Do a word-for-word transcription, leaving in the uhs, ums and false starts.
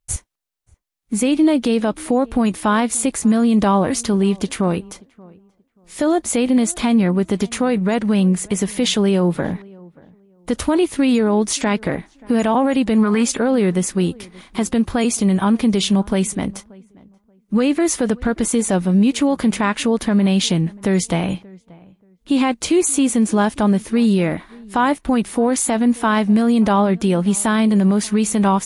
Zadina gave up four point five six million dollars to leave Detroit. Philip Zadina's tenure with the Detroit Red Wings is officially over. The twenty-three-year-old striker, who had already been released earlier this week, has been placed in an unconditional placement. Waivers for the purposes of a mutual contractual termination, Thursday. He had two seasons left on the three-year, five point four seven five million dollars deal he signed in the most recent offseason.